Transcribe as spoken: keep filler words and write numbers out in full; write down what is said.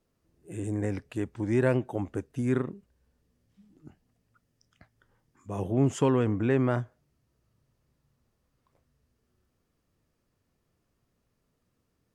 en el que pudieran competir bajo un solo emblema,